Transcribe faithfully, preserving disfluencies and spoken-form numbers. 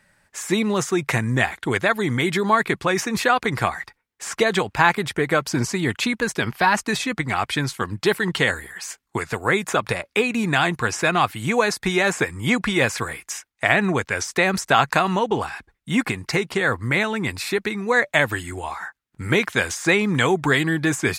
Seamlessly connect with every major marketplace and shopping cart. Schedule package pickups and see your cheapest and fastest shipping options from different carriers, with rates up to eighty-nine percent off U S P S and U P S rates. And with the Stamps dot com mobile app, you can take care of mailing and shipping wherever you are. Make the same no-brainer decision